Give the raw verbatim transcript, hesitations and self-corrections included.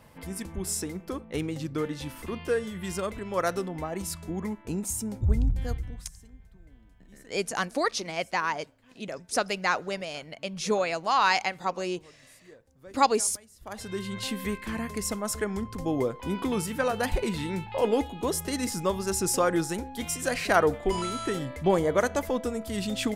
quinze por cento em medidores de fruta e visão aprimorada no mar escuro em cinquenta por cento. It's unfortunate that, you know, something that women enjoy a lot and probably probably mais fácil da gente ver. Caraca, essa máscara é muito boa. Inclusive ela é da Regine. Ô, oh, louco, gostei desses novos acessórios, hein? O que, que vocês acharam? Comenta aí. Bom, e agora tá faltando aqui a gente